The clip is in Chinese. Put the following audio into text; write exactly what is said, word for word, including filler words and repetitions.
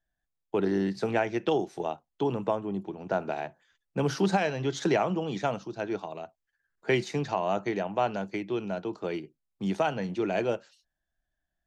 或者是增加一些豆腐啊，都能帮助你补充蛋白。那么蔬菜呢，你就吃两种以上的蔬菜最好了，可以清炒啊，可以凉拌呢、啊，可以炖呢、啊，都可以。米饭呢，你就来个